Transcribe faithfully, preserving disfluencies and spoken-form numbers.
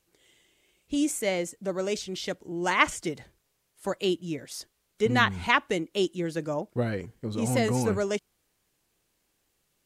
He says the relationship lasted for eight years. Did mm. not happen eight years ago. Right. It was he ongoing. Says the relationship